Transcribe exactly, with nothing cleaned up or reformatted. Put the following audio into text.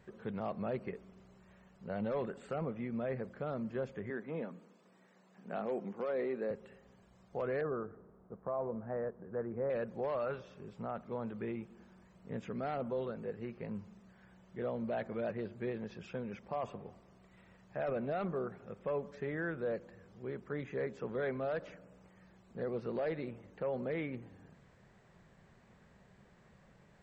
could not make it. And I know that some of you may have come just to hear him. And I hope and pray that whatever the problem had that he had was is not going to be insurmountable, and that he can get on back about his business as soon as possible. Have a number of folks here that we appreciate so very much. There was a lady told me